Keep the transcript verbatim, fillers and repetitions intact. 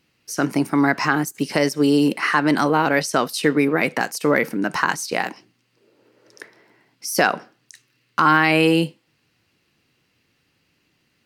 something from our past because we haven't allowed ourselves to rewrite that story from the past yet. So I